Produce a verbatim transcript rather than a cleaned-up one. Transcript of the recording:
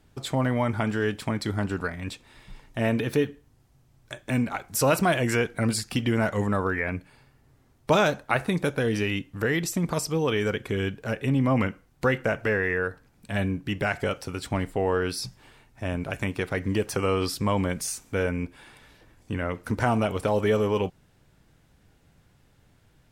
twenty-one hundred, twenty-two hundred range. And if it, and so that's my exit. And I'm just keep doing that over and over again. But I think that there is a very distinct possibility that it could at any moment break that barrier and be back up to the twenty-fours. And I think if I can get to those moments, then, you know, compound that with all the other little